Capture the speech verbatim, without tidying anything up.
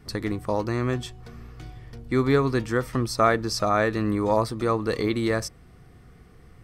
taking fall damage. You'll be able to drift from side to side, and you'll also be able to A D S